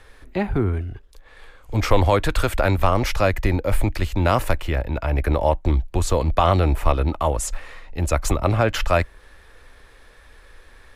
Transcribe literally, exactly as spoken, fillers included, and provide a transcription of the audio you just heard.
erhöhen. Und schon heute trifft ein Warnstreik den öffentlichen Nahverkehr in einigen Orten. Busse und Bahnen fallen aus. In Sachsen-Anhalt streikt